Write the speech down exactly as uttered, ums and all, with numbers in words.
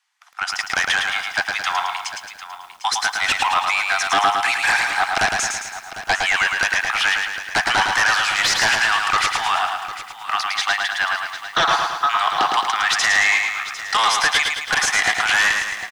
Proste tie večery, tak by to malo byť. Ostatné školáky nás malo pripraviť na prax. A nie len tak akože, tak nám teraz už vieš z každého trošku a rozmýšľaj čo ďalej. No a potom ešte aj to stačí presne akože